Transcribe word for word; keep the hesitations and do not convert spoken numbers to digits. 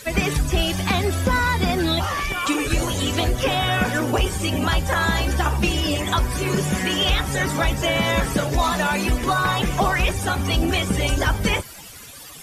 For this tape and suddenly, do you even care? You're wasting my time. Stop being obtuse. The answer's right there. So what, are you blind? Or is something missing? Stop this.